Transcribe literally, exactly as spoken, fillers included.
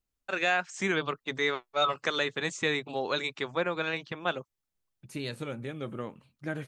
larga sirve porque te va a marcar la diferencia de como alguien que es bueno con alguien que es malo. Sí, eso lo entiendo, pero claro, es